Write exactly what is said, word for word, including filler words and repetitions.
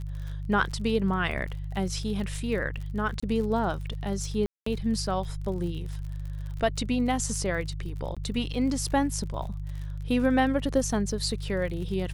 not to be admired, as he had feared, not to be loved, as he had made himself believe, but to be necessary to people, to be indispensable. He remembered the sense of security he had